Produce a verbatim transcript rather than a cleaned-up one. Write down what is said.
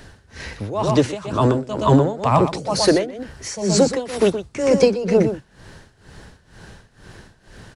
Voire de faire en même temps, en moment, par exemple, trois semaines sans aucun fruit, que des légumes.